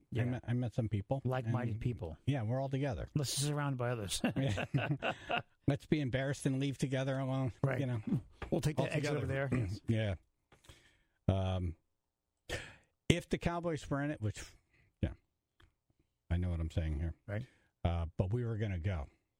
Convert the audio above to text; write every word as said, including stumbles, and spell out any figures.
Yeah. I met, I met some people. Like-minded and, people. Yeah, we're all together. Let's surrounded by others. Let's be embarrassed and leave together alone. Right. You know, we'll take that exit over there. Yeah. Um, if the Cowboys were in it, which, yeah, I know what I'm saying here. Right. Uh, but we were going to go.